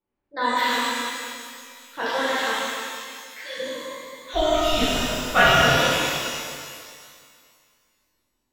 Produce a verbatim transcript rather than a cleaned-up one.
น้องคะขอโทษนะคะคือพวกพี่ไป